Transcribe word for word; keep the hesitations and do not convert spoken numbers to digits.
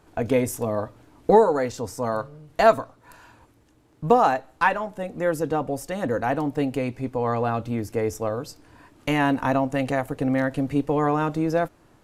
a gay slur or a racial slur ever. But I don't think there's a double standard. I don't think gay people are allowed to use gay slurs, and I don't think African American people are allowed to use Af